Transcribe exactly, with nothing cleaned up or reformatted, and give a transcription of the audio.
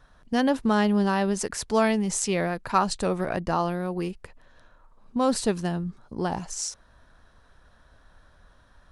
None of mine when I was exploring the Sierra cost over a dollar a week. Most of them less.